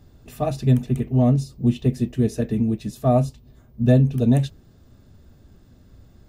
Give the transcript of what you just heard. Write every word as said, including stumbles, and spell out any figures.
First, you can click it once, which takes it to a setting which is fast, then to the next